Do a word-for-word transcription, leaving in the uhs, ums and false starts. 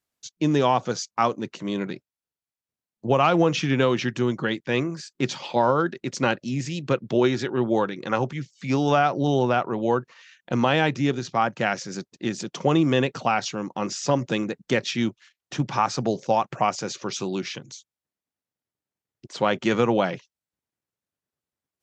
in the office, out in the community. What I want you to know is you're doing great things. It's hard. It's not easy, but boy, is it rewarding. And I hope you feel that little of that reward. And my idea of this podcast is a, is a twenty minute classroom on something that gets you to possible thought process for solutions. That's why I give it away.